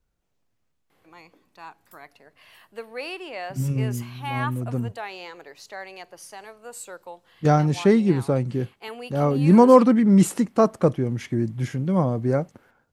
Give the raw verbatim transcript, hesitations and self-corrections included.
My dot correct here. The radius hmm, is half anladım. of the diameter, starting at the center of the circle. Yani şey gibi out. sanki. Ya limon use... orada bir mistik tat katıyormuş gibi düşündüm ama bir ya.